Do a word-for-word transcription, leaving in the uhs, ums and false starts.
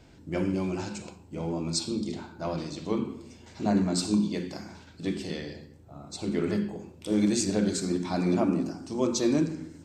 명령을 하죠. 여호와만 섬기라. 나와 내 집은 하나님만 섬기겠다. 이렇게 어, 설교를 했고 또 여기도 이스라엘 백성들이 반응을 합니다. 두 번째는